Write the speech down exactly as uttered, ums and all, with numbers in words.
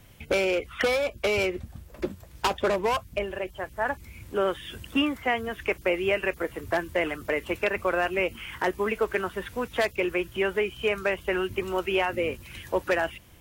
eh, se eh, aprobó el rechazar los quince años que pedía el representante de la empresa. Hay que recordarle al público que nos escucha que el veintidós de diciembre es el último día de operación